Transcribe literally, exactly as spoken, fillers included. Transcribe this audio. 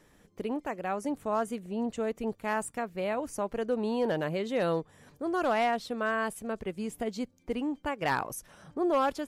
trinta graus em Foz e vinte e oito em Cascavel, o sol predomina na região. No noroeste, máxima prevista de trinta graus. No norte,